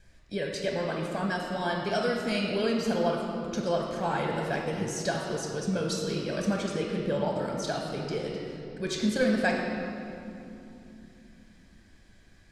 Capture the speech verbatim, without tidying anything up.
you know, to get more money from F one. The other thing, Williams had a lot of, took a lot of pride in the fact that his stuff was, was mostly, you know, as much as they could build all their own stuff, they did. Which, considering the fact that